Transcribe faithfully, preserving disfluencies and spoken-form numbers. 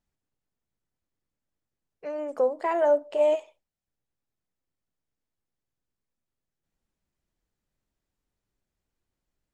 Ừ, cũng khá là ok.